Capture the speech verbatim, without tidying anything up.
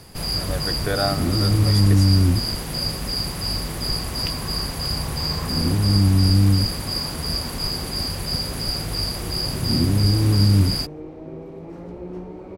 En efecto eran los muisques.